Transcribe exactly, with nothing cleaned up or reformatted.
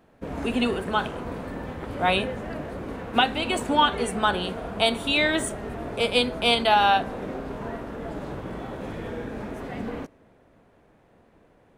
We can do it with money, right? My biggest want is money, and here's, and, and uh,